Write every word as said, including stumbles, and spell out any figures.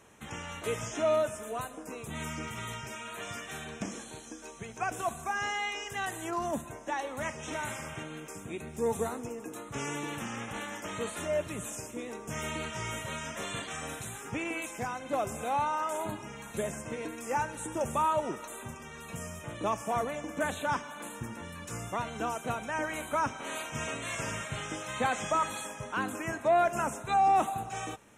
It shows one thing. We got to find a new direction in programming to save his skin. We can't allow West Indians to bow to foreign pressure from North America. Cash box and billboard must go.